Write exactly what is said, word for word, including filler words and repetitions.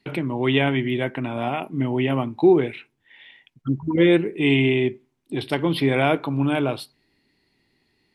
Que me voy a vivir a Canadá, me voy a Vancouver. Vancouver eh, está considerada como una de las